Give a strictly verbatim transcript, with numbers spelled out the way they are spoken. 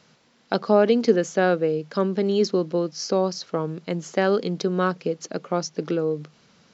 according to the survey companies will both source from and sell into markets across the globe